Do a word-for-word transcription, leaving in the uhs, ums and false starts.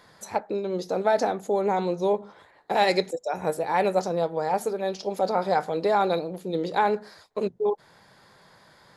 hatten, die mich dann weiterempfohlen haben und so, äh, ergibt sich das. Also der eine sagt dann, ja, woher hast du denn den Stromvertrag? Ja, von der und dann rufen die mich an und so.